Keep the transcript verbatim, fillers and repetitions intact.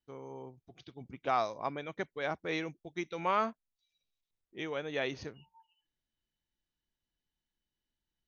Eso es un poquito complicado, a menos que puedas pedir un poquito más y bueno, ya hice.